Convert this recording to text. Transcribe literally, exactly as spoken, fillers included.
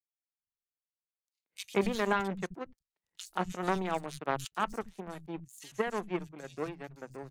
Ei bine, la început, astronomii au măsurat aproximativ zero virgulă doi, zero virgulă două